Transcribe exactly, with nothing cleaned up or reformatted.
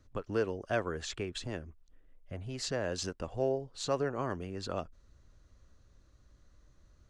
but little ever escapes him, and he says that the whole Southern army is up.